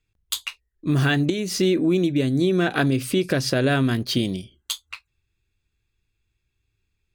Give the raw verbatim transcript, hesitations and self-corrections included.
Mhandisi Winnie Byanyima amefika salama nchini.